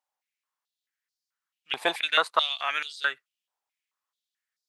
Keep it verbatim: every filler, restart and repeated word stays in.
الفلفل ده يا اسطى اعمله ازاي؟